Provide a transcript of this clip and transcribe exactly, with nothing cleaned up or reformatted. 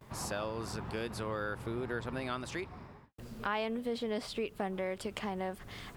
sells goods or food or something on the street? I envision a street vendor to kind of